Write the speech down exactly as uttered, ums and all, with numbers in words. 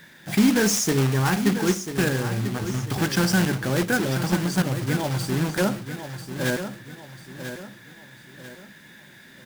في بس الجامعات في الكويت آه، ما بتاخدش مثلا غير كويتا، لو هتاخد مثلا وافدين او مصريين وكده. آه،